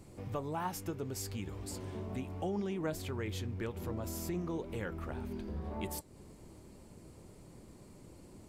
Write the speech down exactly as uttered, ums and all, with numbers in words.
The last of the Mosquitoes, the only restoration built from a single aircraft. It's